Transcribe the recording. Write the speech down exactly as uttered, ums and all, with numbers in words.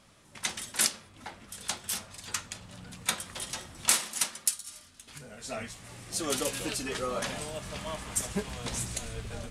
So, so I've not fitted it right.